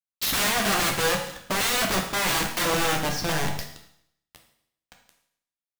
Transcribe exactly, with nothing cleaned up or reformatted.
Small however, only the form and not the smart.